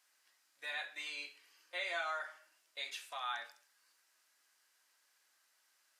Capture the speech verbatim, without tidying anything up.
that the A R H five